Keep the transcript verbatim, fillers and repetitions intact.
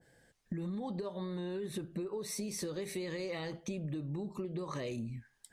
Le mot dormeuse peut aussi se référer à un type de boucle d'oreille.